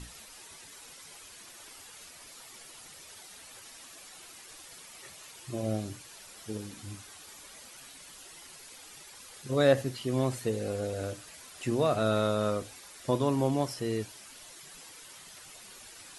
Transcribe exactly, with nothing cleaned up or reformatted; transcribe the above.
Ouais, ouais, effectivement, c'est, euh, tu vois, euh, pendant le moment, c'est